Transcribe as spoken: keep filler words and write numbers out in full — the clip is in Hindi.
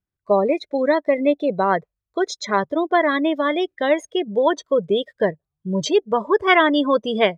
कॉलेज पूरा करने के बाद कुछ छात्रों पर आने वाले कर्ज के बोझ को देखकर मुझे बहुत हैरानी होती है।